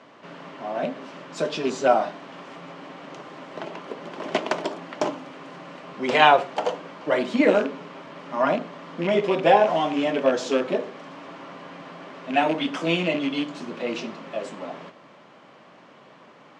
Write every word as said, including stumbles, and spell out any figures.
all right, such as uh, we have right here, all right, we may put that on the end of our circuit, and that will be clean and unique to the patient as well.